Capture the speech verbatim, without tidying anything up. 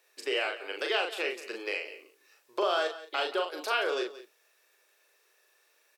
It's the acronym. They gotta change the name. But I don't entirely